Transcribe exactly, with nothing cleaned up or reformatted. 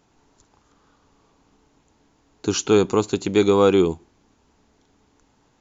ты что я просто тебе говорю